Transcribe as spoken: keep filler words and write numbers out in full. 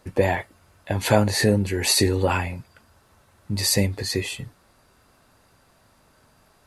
went back and found the cylinder still lying in the same position.